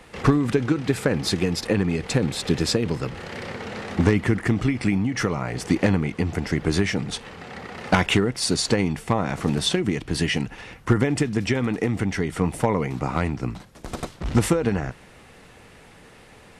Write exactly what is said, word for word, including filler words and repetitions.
proved a good defense against enemy attempts to disable them. They could completely neutralize the enemy infantry positions. Accurate, sustained fire from the Soviet position prevented the German infantry from following behind them. The Ferdinand